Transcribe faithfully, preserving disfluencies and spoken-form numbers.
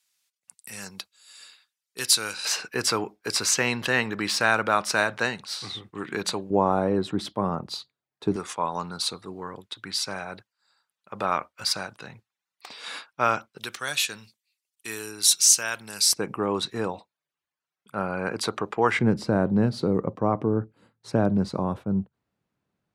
And it's a it's a it's a sane thing to be sad about sad things. Mm-hmm. It's a wise response to the fallenness of the world to be sad about a sad thing. Uh, depression is sadness that grows ill. Uh, it's a proportionate sadness, a, a proper sadness often